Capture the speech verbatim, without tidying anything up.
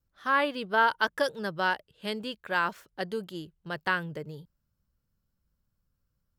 ꯍꯥꯏꯔꯤꯕ ꯑꯀꯛꯅꯕ ꯍꯦꯟꯗꯤꯀ꯭ꯔꯥꯐ ꯑꯗꯨꯒꯤ ꯃꯇꯥꯡꯗꯅꯤ꯫